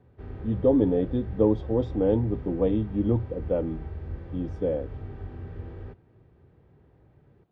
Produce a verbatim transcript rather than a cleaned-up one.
You dominated those horsemen with the way you looked at them, he said.